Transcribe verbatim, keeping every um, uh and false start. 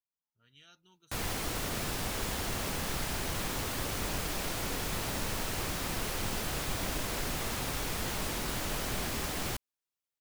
А ни одно государство...